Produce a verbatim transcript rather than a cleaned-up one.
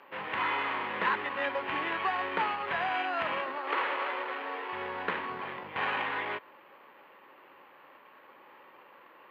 I can never give up on